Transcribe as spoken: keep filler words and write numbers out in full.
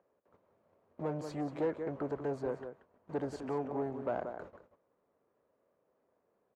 Once you get into the desert, there is no going back.